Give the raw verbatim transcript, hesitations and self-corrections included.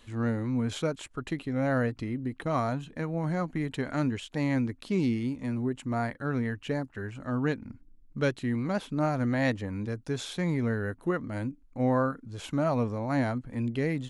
room with such particularity because it will help you to understand the key in which my earlier chapters are written. But you must not imagine that this singular equipment, or the smell of the lamp engaged